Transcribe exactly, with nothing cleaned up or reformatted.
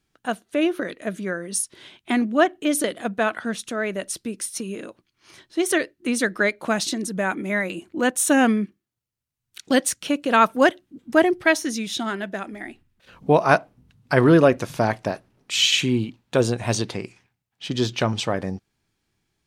a favorite of yours? And what is it about her story that speaks to you? So these are these are great questions about Mary. Let's um let's kick it off. What what impresses you, Sean, about Mary? Well, I I really like the fact that she doesn't hesitate. She just jumps right in.